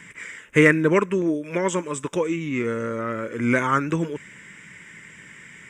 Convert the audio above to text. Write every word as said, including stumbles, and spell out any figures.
هي ان برضو معظم اصدقائي اللي عندهم